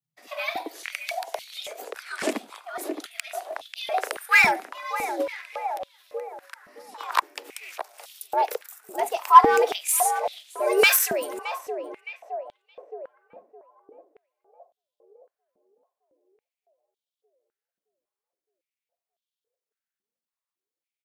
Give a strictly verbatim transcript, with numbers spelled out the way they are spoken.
Alright, let's get farther on the case. Mystery, mystery, mystery.